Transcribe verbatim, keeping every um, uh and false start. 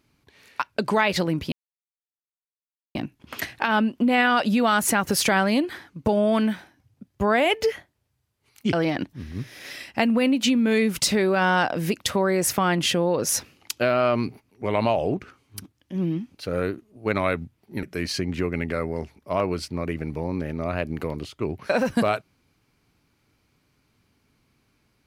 A great Olympian. Um, now, you are South Australian, born, bred, yeah. Alien. Mm-hmm. And when did you move to uh, Victoria's fine shores? Um, well, I'm old. Mm-hmm. So when I, you know, these things, you're going to go, well, I was not even born then. I hadn't gone to school. But